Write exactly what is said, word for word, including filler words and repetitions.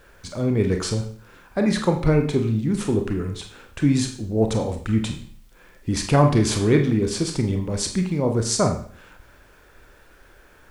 own elixir and his comparatively youthful appearance to his water of beauty, his countess readily assisting him by speaking of a son